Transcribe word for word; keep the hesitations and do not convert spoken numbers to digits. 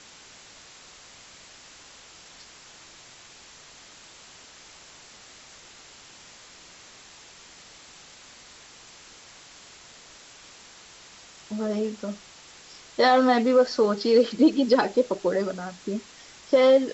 वही तो। यार मैं भी बस सोच ही रही थी कि जाके पकोड़े बनाती हूँ। खैर